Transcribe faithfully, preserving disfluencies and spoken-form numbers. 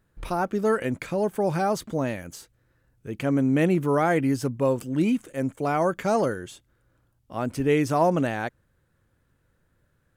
popular and colorful houseplants. They come in many varieties of both leaf and flower colors. On today's Almanac,